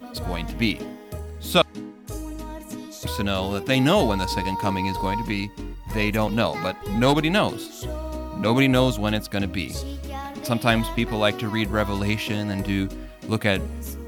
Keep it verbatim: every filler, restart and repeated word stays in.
is going to be. So, to know that they know when the second coming is going to be, they don't know. But nobody knows. Nobody knows when it's going to be. Sometimes people like to read Revelation and do look at